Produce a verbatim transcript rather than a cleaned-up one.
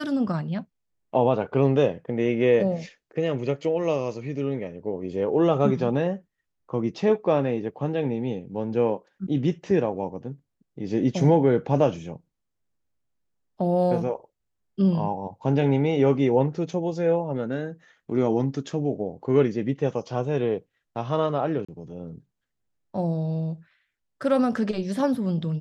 휘두르는 거 아니야? 어, 맞아. 그런데, 근데 이게 어, 그냥 무작정 올라가서 휘두르는 게 아니고, 이제 올라가기 응, 전에 거기 체육관에 이제 관장님이 먼저 응, 이 미트라고 하거든? 이제 이 어, 주먹을 받아주죠. 어, 그래서, 응, 어, 관장님이 여기 원투 쳐보세요 하면은 우리가 원투 쳐보고, 그걸 이제 밑에서 자세를 다 하나하나 알려주거든. 어. 그러면 그게 유산소 운동인